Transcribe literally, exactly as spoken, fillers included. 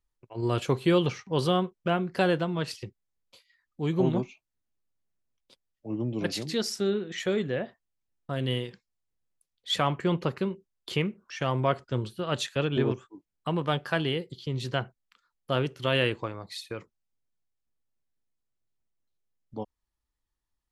Vallahi çok iyi olur. O zaman ben bir kareden başlayayım. Uygun mu? Olur. Uygundur hocam. Açıkçası şöyle, hani şampiyon takım kim? Şu an baktığımızda açık ara Liverpool. Liverpool. Ama ben kaleye ikinciden David Raya'yı koymak istiyorum.